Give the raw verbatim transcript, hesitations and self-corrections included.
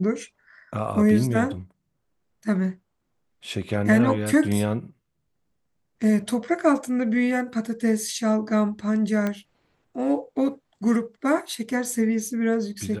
O Aa, yüzden bilmiyordum. tabii. Şeker Yani o ya? kök Dünyanın... e, toprak altında büyüyen patates, şalgam, pancar o o grupta şeker seviyesi biraz yüksek. Güzel.